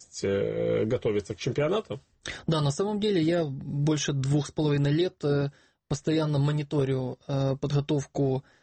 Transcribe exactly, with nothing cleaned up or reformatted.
готовиться к чемпионату? Да, на самом деле я больше двух с половиной лет постоянно мониторю подготовку